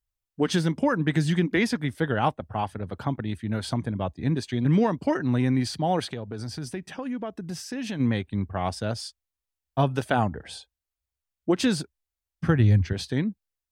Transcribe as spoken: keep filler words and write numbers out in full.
which is important because you can basically figure out the profit of a company if you know something about the industry. And then more importantly, in these smaller scale businesses, they tell you about the decision-making process of the founders, which is pretty interesting.